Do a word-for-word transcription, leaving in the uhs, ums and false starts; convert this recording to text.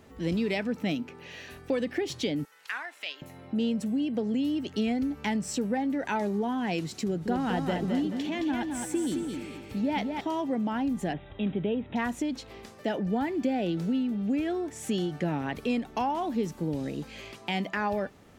than you'd ever think. For the Christian, our faith means we believe in and surrender our lives to a God, God that, that we, we cannot, cannot see. see. Yet, Yet, Paul reminds us in today's passage that one day we will see God in all His glory, and our